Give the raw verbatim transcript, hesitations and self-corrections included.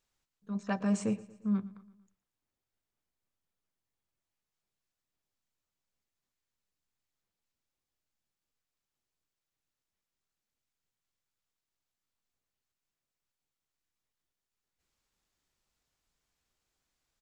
Donc ça passait. Mm.